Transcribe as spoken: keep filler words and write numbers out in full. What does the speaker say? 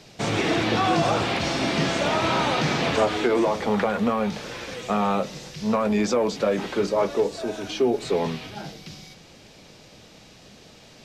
I feel like I'm about nine, uh, nine years old today because I've got sort of shorts on.